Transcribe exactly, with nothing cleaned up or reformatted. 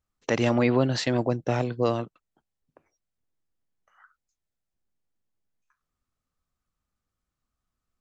Estaría muy bueno si me cuentas algo.